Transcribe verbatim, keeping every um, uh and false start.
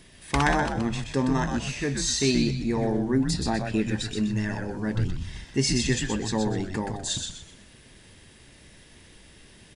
File, and once you've done that, you should see your router's I P address in there already. This is just what it's already got.